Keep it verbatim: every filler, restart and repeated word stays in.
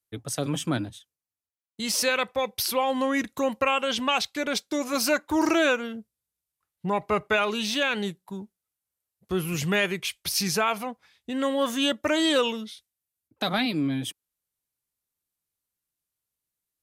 Foi passado umas semanas. Isso era para o pessoal não ir comprar as máscaras todas a correr. Não há papel higiênico. Pois os médicos precisavam e não havia para eles. Está bem, mas...